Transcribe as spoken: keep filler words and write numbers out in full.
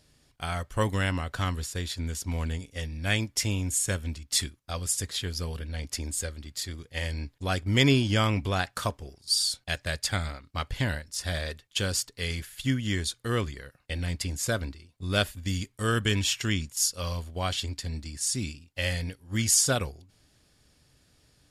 our program, our conversation this morning in nineteen seventy-two. I was six years old in nineteen seventy-two, and like many young black couples at that time, my parents had just a few years earlier in nineteen seventy left the urban streets of Washington, D C and resettled